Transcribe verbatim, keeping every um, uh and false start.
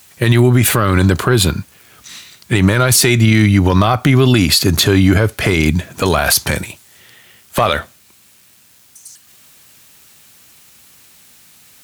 and you will be thrown into prison. Amen, I say to you, you will not be released until you have paid the last penny. Father,